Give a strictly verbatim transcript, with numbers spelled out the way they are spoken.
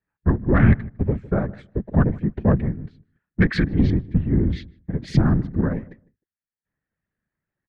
A rack of effects for quite a few plugins makes it easy to use, and it sounds great.